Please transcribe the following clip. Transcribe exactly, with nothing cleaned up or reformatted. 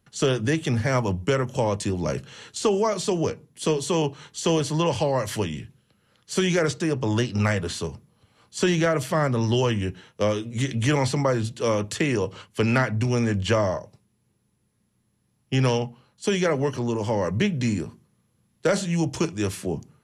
so that they can have a better quality of life. So what? So what? So so so it's a little hard for you. So you got to stay up a late night or so. So you got to find a lawyer, uh, get, get on somebody's uh, tail for not doing their job. You know, so you got to work a little hard. Big deal. That's what you were put there for.